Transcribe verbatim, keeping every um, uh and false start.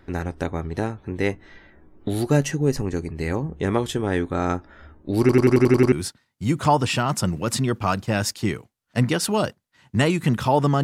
나눴다고 합니다. 근데 우가 최고의 성적인데요. 야마구치 마유가 우를 You call the shots on what's in your podcast queue. And guess what? Now you can call them on